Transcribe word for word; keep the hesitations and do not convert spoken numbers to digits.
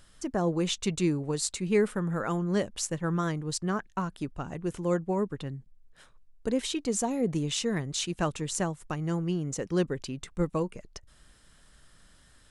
Isabel wished to do was to hear from her own lips that her mind was not occupied with Lord Warburton. But if she desired the assurance, she felt herself by no means at liberty to provoke it.